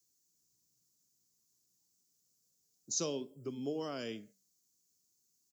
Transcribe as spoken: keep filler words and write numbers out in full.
So the more I